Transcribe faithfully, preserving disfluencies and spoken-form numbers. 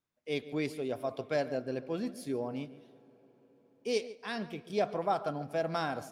e questo gli ha fatto perdere delle posizioni, e anche chi ha provato a non fermarsi